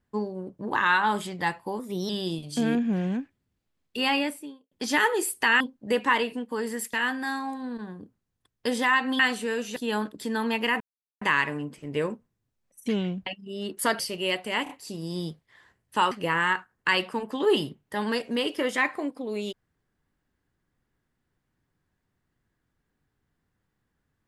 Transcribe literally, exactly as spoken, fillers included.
o, o auge da Covid. Uhum. E aí, assim, já no estágio, deparei com coisas que, ah, não. Eu já me eu já- que, eu, que não me agradaram, entendeu? Sim. E só que cheguei até aqui, falgar, aí concluí. Então, me- meio que eu já concluí